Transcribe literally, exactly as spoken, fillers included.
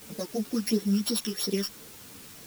покупку чехмических средств.